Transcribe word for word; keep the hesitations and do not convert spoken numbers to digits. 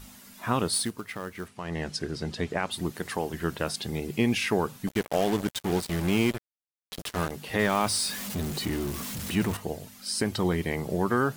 how to supercharge your finances and take absolute control of your destiny. In short, you get all of the tools you need to turn chaos into beautiful, scintillating order